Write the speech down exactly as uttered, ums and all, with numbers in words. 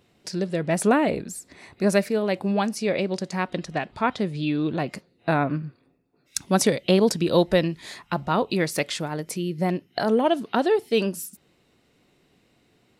to live their best lives. Because I feel like once you're able to tap into that part of you, like, um, once you're able to be open about your sexuality, then a lot of other things